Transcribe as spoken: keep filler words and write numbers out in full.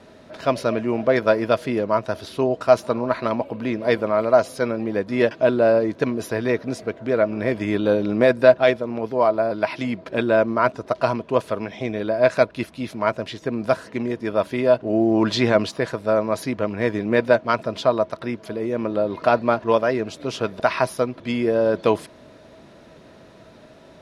خمسة مليون بيضة إضافية معناتها في السوق، خاصة ونحن مقبلين أيضا على رأس السنة الميلادية ألا يتم استهلاك نسبة كبيرة من هذه المادة. أيضا موضوع الحليب معناتها تلقاها متوفر من حين إلى آخر، كيف كيف معناتها مش يتم ضخ كميات إضافية والجهة مش تاخذ نصيبها من هذه المادة. معناتها إن شاء الله تقريب في الأيام القادمة الوضعية مش تشهد تحسن بتوفير